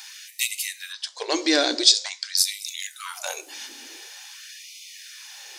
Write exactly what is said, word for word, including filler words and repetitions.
dedicated to Colombia, which is being preserved here. And